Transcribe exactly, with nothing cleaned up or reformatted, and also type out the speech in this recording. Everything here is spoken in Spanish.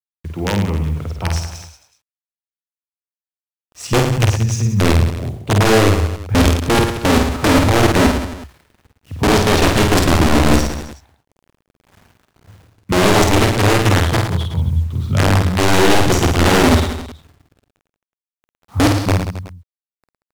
de tu hombro mientras pasas. Sientes ese melocotón perfecto, harmónico, y puedes ver chaquetas de futbolistas. Lo ves directamente en los ojos con tus labios muy delante separados. Así,